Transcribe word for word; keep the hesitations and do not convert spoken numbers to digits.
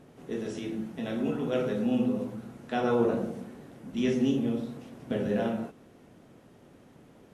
Es decir, en algún lugar del mundo, cada hora, diez niños perderán